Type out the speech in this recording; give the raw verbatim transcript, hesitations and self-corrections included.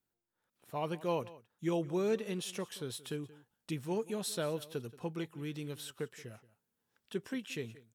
Father God, your word instructs us to devote yourselves to the public reading of Scripture, to preaching,